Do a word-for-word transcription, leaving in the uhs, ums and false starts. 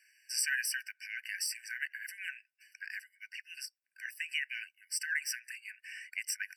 Started to start the podcast too, because I mean, everyone, everyone, people just are thinking about, you know, starting something, and it's like